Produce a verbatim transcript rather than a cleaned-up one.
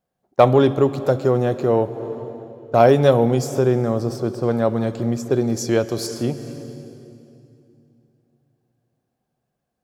Tam boli prvky takého nejakého tajného, mysterijného zasvedcovania alebo nejakých mysterijných sviatostí.